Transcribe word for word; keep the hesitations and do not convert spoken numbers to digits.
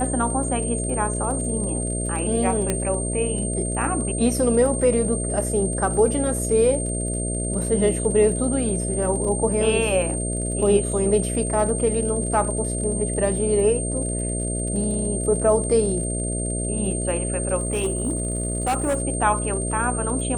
Você não consegue respirar sozinha. Aí ele hum. já foi pra U T I, sabe? Isso no meu período, assim, acabou de nascer, você já descobriu tudo isso, já ocorreu é, isso. Foi, isso. Foi identificado que ele não estava conseguindo respirar direito e foi pra U T I. Isso, aí ele foi pra U T I. Só que o hospital que eu tava não tinha